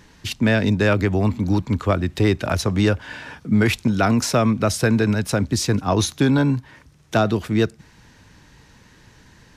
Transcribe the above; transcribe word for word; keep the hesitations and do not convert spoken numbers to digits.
nicht mehr in der gewohnten guten Qualität. Also wir möchten langsam das Sendenetz ein bisschen ausdünnen. Dadurch wird